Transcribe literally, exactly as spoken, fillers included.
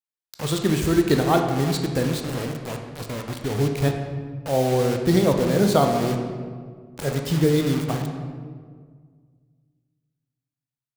Og så skal vi selvfølgelig generelt mindske dannelsen af andedræt, altså hvis vi overhovedet kan. Og øh, det hænger blandt andet sammen med, at vi kigger ind i en fremtid.